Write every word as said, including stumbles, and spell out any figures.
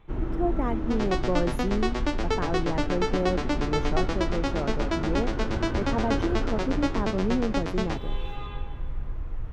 تا در حین بازی و فعالیت‌هایی که نشاط و شادابیه به توجه کافی به قوانین این بازی نداره.